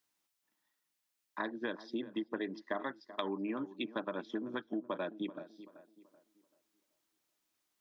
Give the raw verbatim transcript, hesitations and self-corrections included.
Ha exercit diferents càrrecs a unions i federacions de cooperatives.